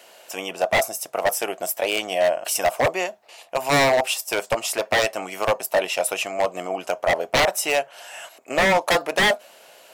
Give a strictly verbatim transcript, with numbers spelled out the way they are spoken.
небезопасности провоцирует настроение ксенофобии в обществе, в том числе поэтому в Европе стали сейчас очень модными ультраправые партии. Но, как бы, да,